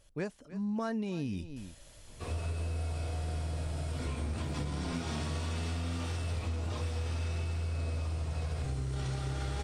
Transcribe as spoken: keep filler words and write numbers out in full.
with, with money. money.